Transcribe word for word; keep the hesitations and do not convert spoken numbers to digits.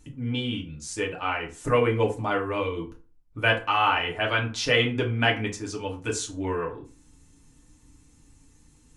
"It means," said I, throwing off my robe, "that I have unchained the magnetism of this world."